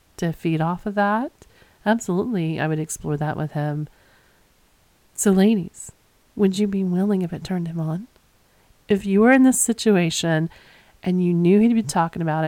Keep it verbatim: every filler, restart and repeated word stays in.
to feed off of that, absolutely, I would explore that with him. So ladies, would you be willing if it turned him on? If you were in this situation and you knew he'd be talking about